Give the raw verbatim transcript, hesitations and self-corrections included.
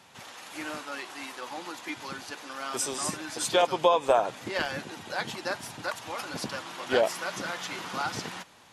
you know, the, the, the homeless people are zipping around. This is a step above that. Yeah, it, actually, that's that's more than a step above. That's, yeah. that's actually a classic.